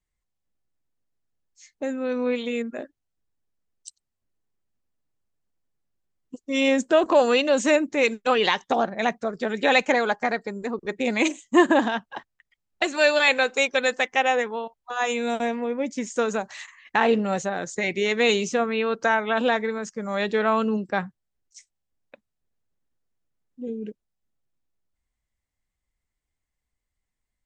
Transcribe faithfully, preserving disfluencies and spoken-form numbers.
Es muy, muy linda. Y es todo como muy inocente. No, y el actor, el actor, yo, yo le creo la cara de pendejo que tiene. Es muy bueno, sí, con esa cara de boba. Ay, no, es muy, muy chistosa. Ay, no, esa serie me hizo a mí botar las lágrimas que no había llorado nunca. Juro.